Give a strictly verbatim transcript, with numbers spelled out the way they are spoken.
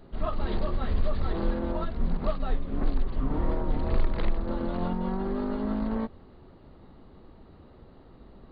Cross lane, cross lane, cross lane, twenty-one, cross lane.